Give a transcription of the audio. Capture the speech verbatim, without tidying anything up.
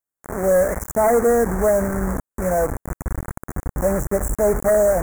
we're excited when, you know, things get safer